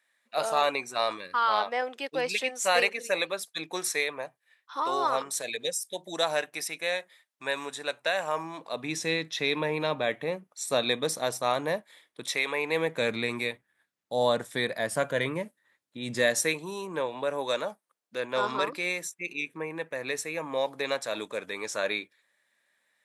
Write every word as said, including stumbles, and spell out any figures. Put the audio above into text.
आसान एग्जाम है। हाँ, हाँ मैं उनके लेकिन सारे के सिलेबस बिल्कुल सेम है। हाँ, तो हम सिलेबस तो पूरा हर किसी के, मैं मुझे लगता है हम अभी से छह महीना बैठे, सिलेबस आसान है तो छह महीने में कर लेंगे। और फिर ऐसा करेंगे कि जैसे ही नवंबर होगा ना, द हाँ, नवंबर हाँ, के से एक महीने पहले से ही हम मॉक देना चालू कर देंगे सारी